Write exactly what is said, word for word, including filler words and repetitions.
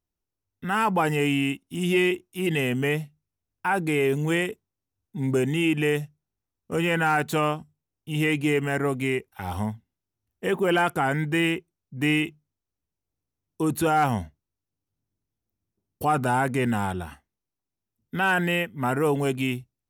N'agbanyeghị ihe ị na-eme, a ga-enwe mgbe niile onye na-achọ ihe ga-emerụ gị ahụ. Ekwela ka ndị dị otu ahụ kwadaa gị n'ala. Naanị mara onwe gị